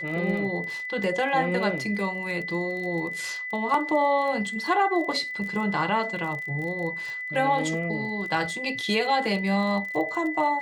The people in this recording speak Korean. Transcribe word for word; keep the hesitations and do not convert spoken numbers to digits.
음. 고 또 네덜란드 음. 같은 경우에도 어 한번 좀 살아보고 싶은 그런 나라더라고. 그래 음. 가지고 나중에 기회가 되면 꼭 한번